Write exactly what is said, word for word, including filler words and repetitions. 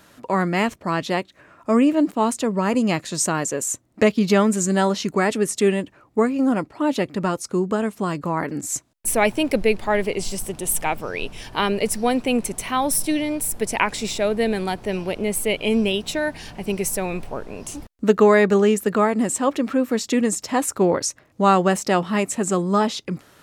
or a math project, or even foster writing exercises. Becky Jones is an L S U graduate student working on a project about school butterfly gardens. So I think a big part of it is just the discovery. Um, it's one thing to tell students, but to actually show them and let them witness it in nature, I think is so important. Vigoria believes the garden has helped improve her students' test scores, while Westdale Heights has a lush,